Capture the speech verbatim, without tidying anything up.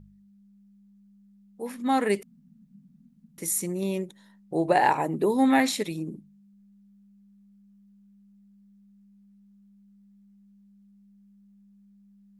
وفي مرت السنين وبقى عندهم عشرين.